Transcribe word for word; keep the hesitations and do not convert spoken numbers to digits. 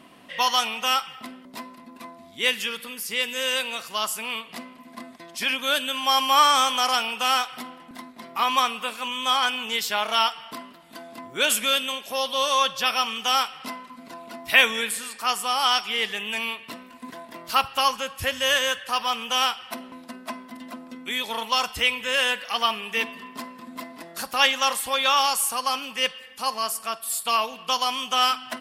балаңда ел жұртым сенің ықыласың, жүргенім аман араңда, амандығымнан не шара, өзгенің қолы жағамда, тәуелсіз қазақ елінің, тапталды тілі табанда, ұйғырлар теңдік алам деп, Қытайлар соя салам деп, таласқа түстау даламда.